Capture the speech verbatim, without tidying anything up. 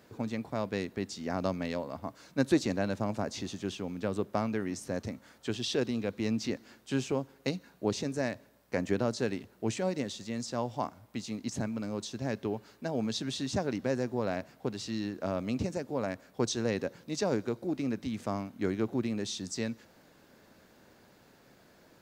空间快要被被挤压到没有了哈。那最简单的方法其实就是我们叫做 boundary setting， 就是设定一个边界，就是说，哎，我现在感觉到这里，我需要一点时间消化，毕竟一餐不能够吃太多。那我们是不是下个礼拜再过来，或者是呃明天再过来或之类的？你只要有一个固定的地方，有一个固定的时间。